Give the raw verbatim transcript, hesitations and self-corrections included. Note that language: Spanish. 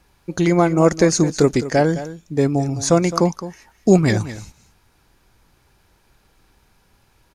Un clima norte subtropical de monsónico húmedo.